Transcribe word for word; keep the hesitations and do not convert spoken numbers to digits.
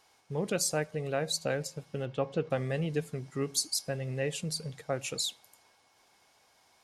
Motorcycling lifestyles have been adopted by many different groups spanning nations and cultures.